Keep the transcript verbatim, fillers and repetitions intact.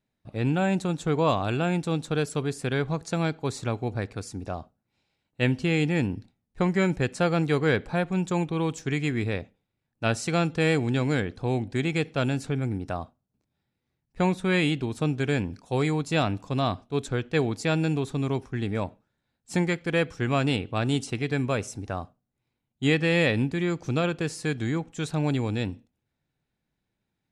N라인 전철과 R라인 전철의 서비스를 확장할 것이라고 밝혔습니다. 엠티에이는 평균 배차 간격을 팔 분 정도로 줄이기 위해 낮 시간대의 운영을 더욱 느리겠다는 설명입니다. 평소에 이 노선들은 거의 오지 않거나 또 절대 오지 않는 노선으로 불리며 승객들의 불만이 많이 제기된 바 있습니다. 이에 대해 앤드류 구나르데스 뉴욕주 상원의원은